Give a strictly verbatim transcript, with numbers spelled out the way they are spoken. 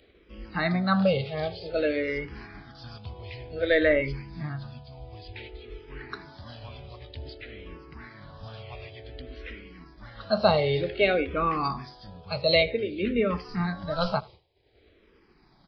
ใช้แมกนัมเบสนะครับมันก็เลยมันก็เลยแรงนะถ้าใส่ลูกแก้วอีกก็อาจจะแรงขึ้นอีกนิดเดียวนะแต่ก็สับ